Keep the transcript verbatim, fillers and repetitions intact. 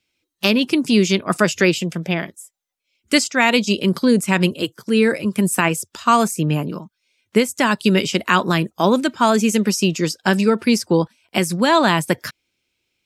any confusion or frustration from parents. This strategy includes having a clear and concise policy manual. This document should outline all of the policies and procedures of your preschool, as well as the